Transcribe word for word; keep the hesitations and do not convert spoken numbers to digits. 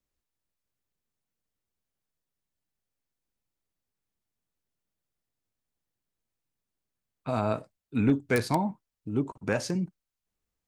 Uh, Luc Besson, Luc Besson.